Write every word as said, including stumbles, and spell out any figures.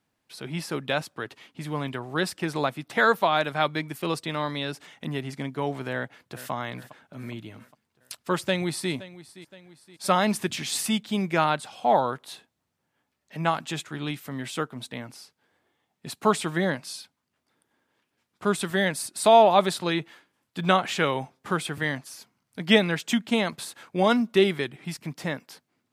So he's so desperate, he's willing to risk his life. He's terrified of how big the Philistine army is, and yet he's going to go over there to find a medium. First thing we see, signs that you're seeking God's heart and not just relief from your circumstance, is perseverance. Perseverance. Saul obviously did not show perseverance. Again, there's two camps. One, David, he's content.